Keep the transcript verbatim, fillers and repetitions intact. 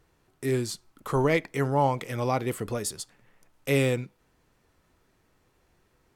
is correct and wrong in a lot of different places. And